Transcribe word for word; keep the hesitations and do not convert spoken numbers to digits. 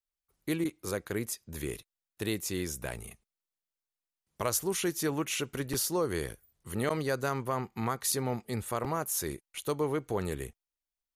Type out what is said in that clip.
или закрыть дверь. Третье издание. Прослушайте лучше предисловие. В нем я дам вам максимум информации, чтобы вы поняли,